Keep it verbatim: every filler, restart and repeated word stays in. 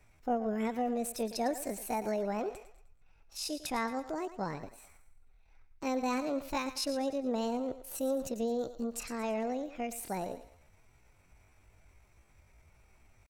For wherever Mister Joseph Sedley went, she traveled likewise. And that infatuated man seemed to be entirely her slave.